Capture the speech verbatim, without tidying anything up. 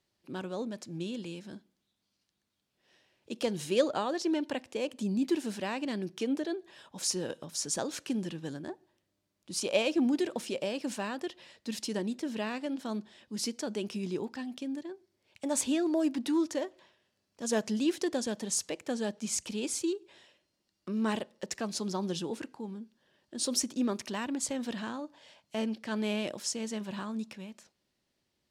maar wel met meeleven. Ik ken veel ouders in mijn praktijk die niet durven vragen aan hun kinderen of ze, of ze zelf kinderen willen. Hè? Dus je eigen moeder of je eigen vader durft je dan niet te vragen van hoe zit dat, denken jullie ook aan kinderen? En dat is heel mooi bedoeld, hè? Dat is uit liefde, dat is uit respect, dat is uit discretie. Maar het kan soms anders overkomen. En soms zit iemand klaar met zijn verhaal en kan hij of zij zijn verhaal niet kwijt.